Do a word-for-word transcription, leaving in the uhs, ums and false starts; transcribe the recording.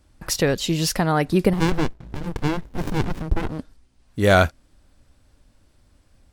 next to it. She's just kind of like, you can have it. Yeah.